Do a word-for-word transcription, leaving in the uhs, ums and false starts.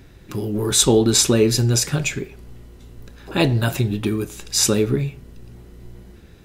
People were sold as slaves in this country. I had nothing to do with slavery.